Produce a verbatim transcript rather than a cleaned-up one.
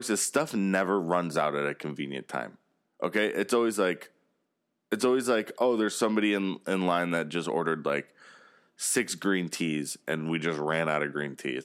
is stuff never runs out at a convenient time. Okay, it's always like, it's always like, oh, there's somebody in, in line that just ordered like six green teas, and we just ran out of green teas.